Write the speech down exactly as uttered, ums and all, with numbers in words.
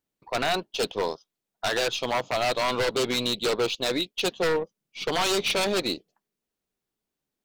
کنند چطور؟ اگر شما فقط آن را ببینید یا بشنوید چطور؟ شما یک شاهدید.